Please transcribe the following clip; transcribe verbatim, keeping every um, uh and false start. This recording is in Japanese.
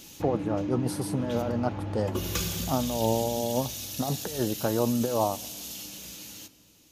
当時は読み進められなくて、あのー、何ページか読んでは